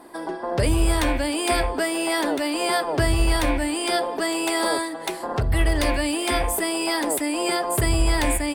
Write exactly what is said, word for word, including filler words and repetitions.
भैया भैया भैया भैया भैया भैया भैया पकड़ ले भैया सैया सैया सैया सैया।